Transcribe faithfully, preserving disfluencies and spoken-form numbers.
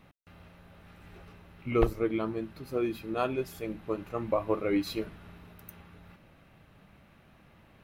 Los reglamentos adicionales se encuentran bajo revisión.